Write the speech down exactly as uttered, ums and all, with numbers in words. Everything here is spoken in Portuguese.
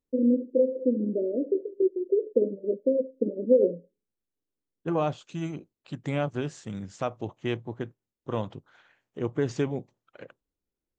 Tem muito profunda. Essa que você aconteceu, você costuma ver? Eu acho que, que tem a ver sim, sabe por quê? Porque, pronto, eu percebo.